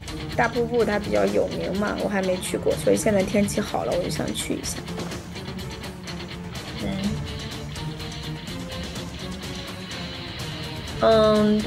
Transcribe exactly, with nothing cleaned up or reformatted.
大瀑布它比较有名嘛，我还没去过，所以现在天气好了，我就想去一下。嗯，嗯。